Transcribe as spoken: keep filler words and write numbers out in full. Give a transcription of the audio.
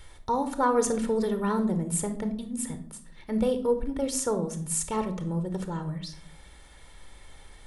All flowers unfolded around them and sent them incense, and they opened their souls and scattered them over the flowers.